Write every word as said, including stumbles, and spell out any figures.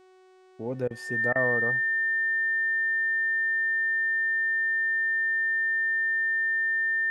Pô, deve ser da hora, ó.